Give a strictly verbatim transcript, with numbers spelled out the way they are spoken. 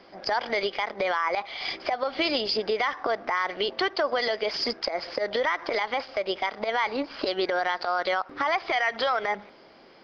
Giorno di Carnevale, siamo felici di raccontarvi tutto quello che è successo durante la festa di Carnevale insieme in oratorio. Alessia ha ragione.